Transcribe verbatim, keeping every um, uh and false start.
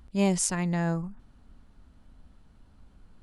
Yes, I know.